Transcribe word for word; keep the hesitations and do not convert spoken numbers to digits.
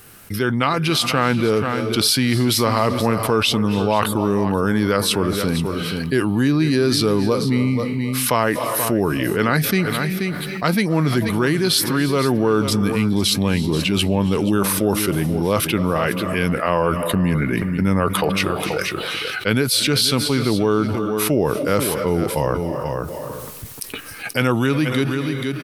They're not just trying to, to see who's the high point person in the locker room or any of that sort of thing. It really is a let me fight for you. And I think I think I think one of the greatest three-letter words in the English language is one that we're forfeiting left and right in our community and in our culture. And it's just simply the word for, F O R. And a really good, really good